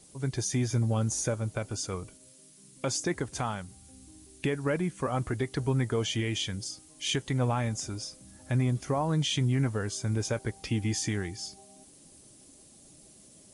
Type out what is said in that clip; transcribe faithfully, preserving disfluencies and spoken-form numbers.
into season one's seventh episode. A Stick of Time. Get ready for unpredictable negotiations, shifting alliances, and the enthralling Shin universe in this epic T V series.